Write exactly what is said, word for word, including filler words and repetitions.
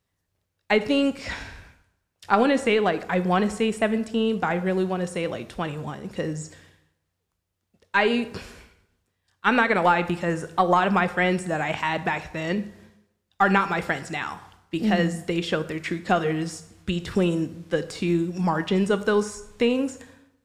I think I want to say like, I want to say seventeen, but I really want to say like twenty-one, because I, I'm not going to lie, because a lot of my friends that I had back then are not my friends now, because mm-hmm. they showed their true colors between the two margins of those things.